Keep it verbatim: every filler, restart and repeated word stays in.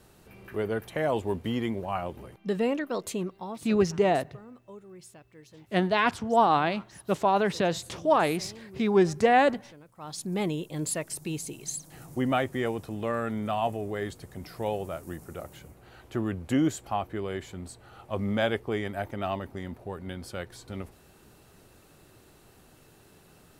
where their tails were beating wildly. The Vanderbilt team also he was dead. And that's why the father says twice he was dead. Across many insect species. We might be able to learn novel ways to control that reproduction, to reduce populations of medically and economically important insects. And